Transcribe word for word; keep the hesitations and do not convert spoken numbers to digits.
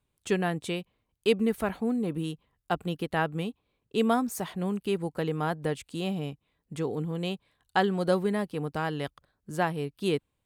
چنانچہ ابن فرحون نے بھی اپنی کتاب میں امام سحنون کے وہ کلمات درج کیے ہیں جو انہوں نے المدونہ کے متعلق ظاہر کیے۔